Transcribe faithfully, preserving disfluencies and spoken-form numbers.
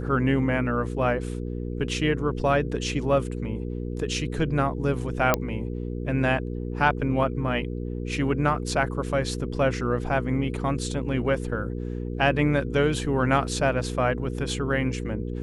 her new manner of life, but she had replied that she loved me, that she could not live without me, and that, happen what might, she would not sacrifice the pleasure of having me constantly with her, adding that those who were not satisfied with this arrangement